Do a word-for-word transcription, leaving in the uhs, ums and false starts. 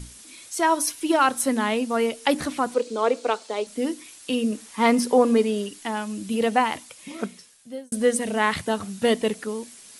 Selfs veeartseny waar jy uitgevat word na die praktyk toe en hands-on met die um, diere werk. Dis dis regtig bitter cool.